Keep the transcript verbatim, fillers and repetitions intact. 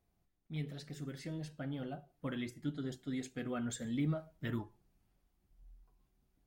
Mientras que su versión española por el Instituto de Estudios Peruanos en Lima, Perú.